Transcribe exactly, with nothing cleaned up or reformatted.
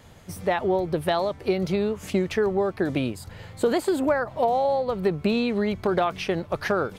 that will develop into future worker bees. So this is where all of the bee reproduction occurs.